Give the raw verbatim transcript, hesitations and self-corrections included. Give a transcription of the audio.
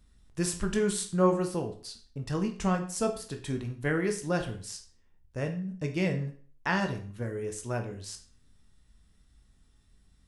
This produced no result until he tried substituting various letters, then again adding various letters.